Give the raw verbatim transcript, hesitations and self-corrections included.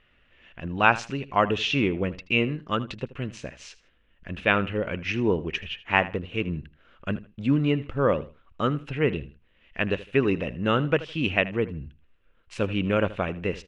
And lastly Ardashir went in unto the princess, and found her a jewel which had been hidden, an union pearl unthridden, and a filly that none but he had ridden. So he notified this